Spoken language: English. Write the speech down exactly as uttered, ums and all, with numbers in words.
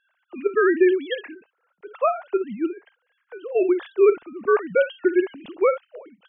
The very day of Lincoln, the class of the unit has always stood for the very best traditions of West Point.